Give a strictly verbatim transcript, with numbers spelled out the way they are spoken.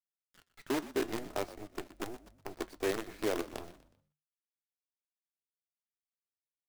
stufte ihn als intelligent und extrem gefährlich ein.